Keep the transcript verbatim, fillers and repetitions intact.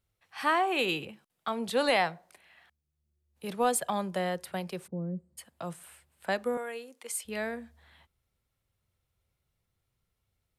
Hi, I'm Julia. It was on the twenty-fourth of February this year.